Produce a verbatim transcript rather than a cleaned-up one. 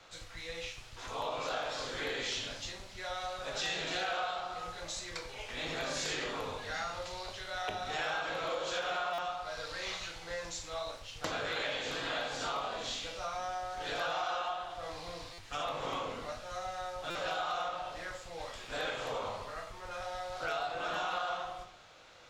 Creation. All types of creation. Achintya. Achintya. Inconceivable. Inconceivable. Jnana-gochara. Jnana-gochara. By the range of men's knowledge. By the range of men's knowledge. Yata. Yata. From whom? From whom? Vata. Vata. Therefore. Therefore. Brahmana. Brahmana.